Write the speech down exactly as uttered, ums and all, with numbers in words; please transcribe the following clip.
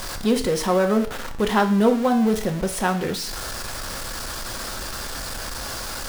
Eustace, however, would have no one with him but Saunders.